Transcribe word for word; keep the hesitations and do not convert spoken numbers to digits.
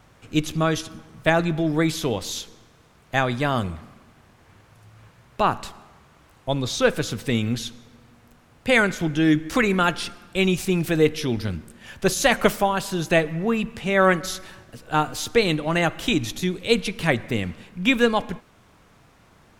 its most valuable resource, our young. But on the surface of things, parents will do pretty much anything for their children. The sacrifices that we parents uh, spend on our kids to educate them, give them opportunities